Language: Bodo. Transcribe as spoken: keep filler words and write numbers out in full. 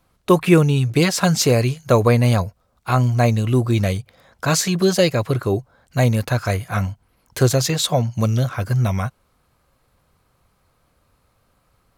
टकिअ'नि बे सानसेयारि दावबायनायाव आं नायनो लुगैनाय गासैबो जायगाफोरखौ नायनो थाखाय आं थोजासे सम मोन्नो हागोन नामा?